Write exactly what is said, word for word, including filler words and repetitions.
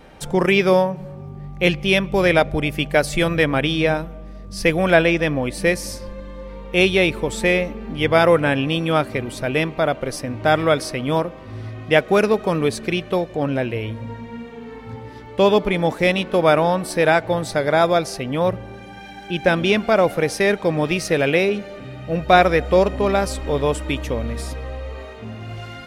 Transcurrido el tiempo de la purificación de María, según la ley de Moisés, ella y José llevaron al niño a Jerusalén para presentarlo al Señor, de acuerdo con lo escrito con la ley. Todo primogénito varón será consagrado al Señor, y también para ofrecer, como dice la ley, un par de tórtolas o dos pichones.